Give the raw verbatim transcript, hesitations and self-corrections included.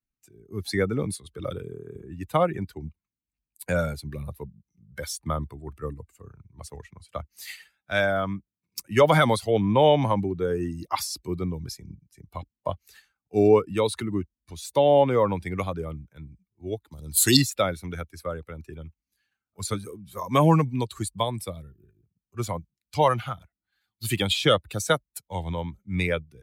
Ulf Cederlund som spelade gitarr i en ton. Eh, som bland annat var best man på vårt bröllop för en massa år sedan och sådär. Eh, jag var hemma hos honom. Han bodde i Aspudden då med sin, sin pappa. Och jag skulle gå ut på stan och göra någonting. Och då hade jag en, en Walkman, en freestyle som det hette i Sverige på den tiden. Och så sa men har du något, något schysst band så här? Och då sa han, ta den här. Så fick jag en köpkassett av honom med